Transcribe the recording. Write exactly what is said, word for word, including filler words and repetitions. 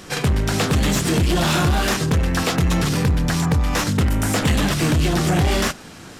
Still your heart, and I feel your breath.